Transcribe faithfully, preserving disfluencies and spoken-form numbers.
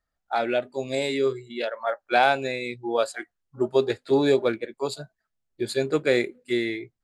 hablar con ellos y armar planes o hacer grupos de estudio, cualquier cosa. Yo siento que, que